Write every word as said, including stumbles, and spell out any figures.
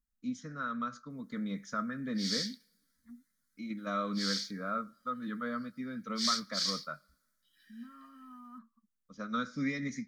hice nada más como que mi examen de nivel y la universidad donde yo me había metido entró en bancarrota. No. O sea, no estudié ni siquiera